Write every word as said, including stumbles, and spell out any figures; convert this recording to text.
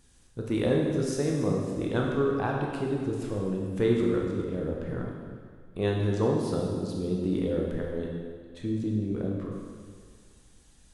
At the end of the same month, the emperor abdicated the throne in favor of the heir apparent, and his own son was made the heir apparent to the new emperor.